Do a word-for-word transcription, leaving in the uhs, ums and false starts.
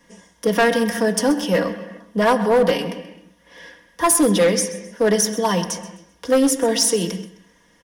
Departing for Tokyo, now boarding. Passengers for this flight, please proceed.